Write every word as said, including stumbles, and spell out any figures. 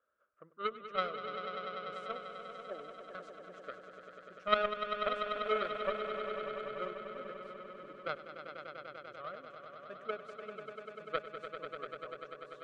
From early childhood, a self-control has to be stressed. The child has to learn how to know the limits to be better, to be designed, and to abstain from reckless overindulgence.